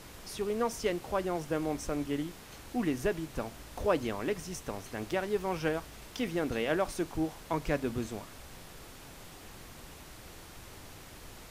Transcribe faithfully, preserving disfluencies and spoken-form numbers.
sur une ancienne croyance d'un monde Sangheili où les habitants croyaient en l'existence d'un guerrier vengeur qui viendrait à leur secours en cas de besoin.